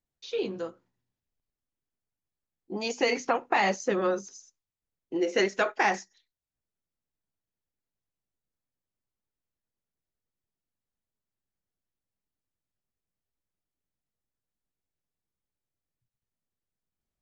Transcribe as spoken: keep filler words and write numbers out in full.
Assistindo. Nisso eles estão péssimos. Nisso eles estão péssimos.